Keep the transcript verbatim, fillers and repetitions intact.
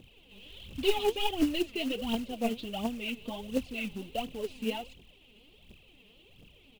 दो हज़ार उन्नीस के विधानसभा चुनाव में कांग्रेस ने हुड्डा को सियासी